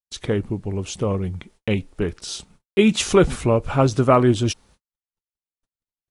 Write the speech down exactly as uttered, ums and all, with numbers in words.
is capable of storing eight bits. Each flip-flop has the values as